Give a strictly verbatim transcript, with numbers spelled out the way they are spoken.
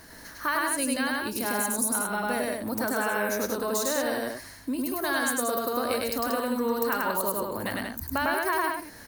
هر زینتی که از مصوبه متضرر شده باشه میتونه از دادگاه ابطال اون رو تقاضا بکنه. برای